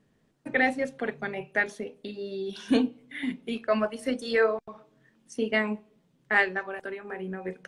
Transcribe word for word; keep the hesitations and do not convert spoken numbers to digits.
Gracias por conectarse y, y como dice Gio, sigan al Laboratorio Marino Virtual.